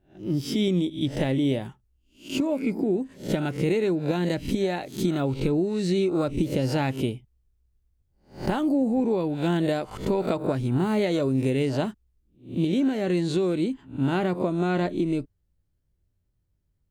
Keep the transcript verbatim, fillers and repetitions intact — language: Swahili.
nchini Italia. Chuo Kikuu cha Makerere Uganda pia kina uteuzi wa picha zake. Tangu uhuru wa Uganda kutoka kwa himaya ya Uingereza, milima ya Rwenzori mara kwa mara ime